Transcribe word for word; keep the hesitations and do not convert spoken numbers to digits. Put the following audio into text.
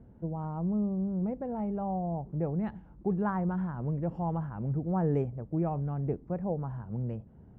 ว้ามึงไม่เป็นไรหรอกเดี๋ยวเนี่ยกูไลน์มาหามึงจะคอมาหามึงทุกวันเลยเดี๋ยวกูยอมนอนดึกเพื่อโทรมาหามึงเลย